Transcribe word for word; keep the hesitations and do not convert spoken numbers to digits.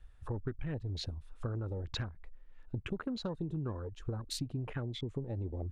for he prepared himself for another attack, and took himself into Norwich without seeking counsel from anyone.